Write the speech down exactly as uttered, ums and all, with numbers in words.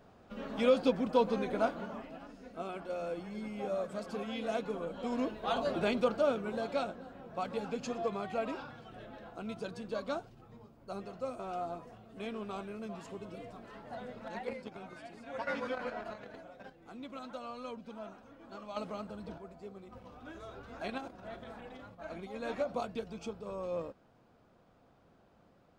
ఈ రోజుతో పూర్తవుతుంది ఇక్కడ ఈ ఫస్ట్ ఈ ల్యాగ్ టూరు. ఇది అయిన తర్వాత వెళ్ళాక పార్టీ అధ్యక్షులతో మాట్లాడి అన్నీ చర్చించాక దాని తర్వాత నేను నా నిర్ణయం తీసుకోవడం జరుగుతుంది. ఎక్కడి నుంచి అన్ని ప్రాంతాలలో అడుగుతున్నారు నన్ను వాళ్ళ ప్రాంతం నుంచి పోటీ చేయమని. అయినా అక్కడికి వెళ్ళాక పార్టీ అధ్యక్షులతో